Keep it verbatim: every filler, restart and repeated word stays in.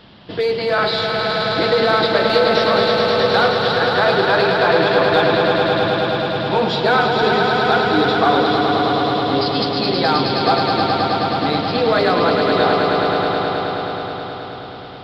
Pedias, middelaars bij Jezus, dat krijg je daarin thuis nog dan niet. Mums jāatceļ Latvijas valsts. Mēs izcīnījām Latviju. Mēs dzīvojām Latvijā.